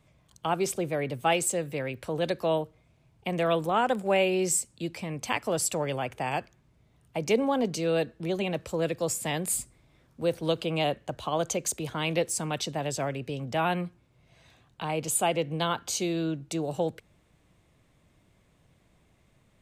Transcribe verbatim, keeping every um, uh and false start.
Obviously very divisive, very political, and there are a lot of ways you can tackle a story like that. I didn't want to do it really in a political sense with looking at the politics behind it. So much of that is already being done. I decided not to do a whole